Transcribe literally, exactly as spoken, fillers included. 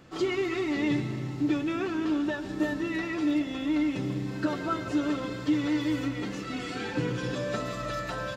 Gönül defterimi kapatıp git.